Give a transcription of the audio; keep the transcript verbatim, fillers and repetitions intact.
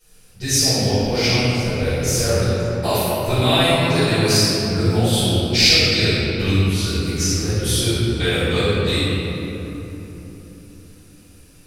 Décembre prochain, qui s'appelle Serenade of the Mind, et voici le morceau Shotgun Blues, extrait de ce nouvel album des